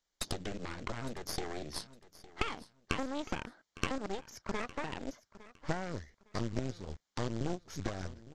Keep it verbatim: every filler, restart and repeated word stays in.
to be my Grounded series. Hey, I'm Lisa. I'm Luke's cool friend. Hi, I'm Hazel. I'm Luke's dad.